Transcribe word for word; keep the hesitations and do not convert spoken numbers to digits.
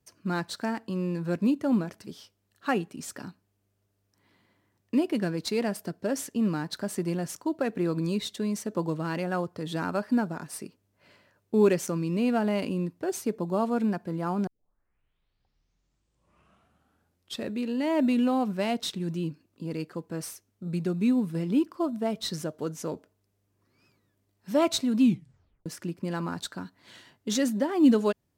Mačka in vrnitev mrtvih. Haitijska. Nekega večera sta pes in mačka sedela skupaj pri ognjišču in se pogovarjala o težavah na vasi. Ure so minevale in pes je pogovor napeljal na... Če bi le bilo več ljudi, je rekel pes, bi dobil veliko več za podzob. Več ljudi, vzkliknila mačka. Že zdaj ni dovolj.